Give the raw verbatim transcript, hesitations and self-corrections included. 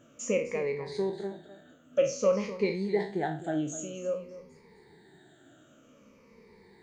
cerca de nosotros, personas queridas que han fallecido.